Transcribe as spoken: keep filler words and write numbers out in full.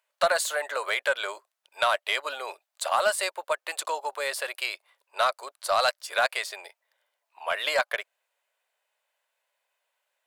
కొత్త రెస్టారెంట్లో వెయిటర్లు నా టేబుల్ను చాలాసేపు పట్టించుకోకపోయేసరికి నాకు చాలా చిరాకేసింది. మళ్ళీ అక్కడి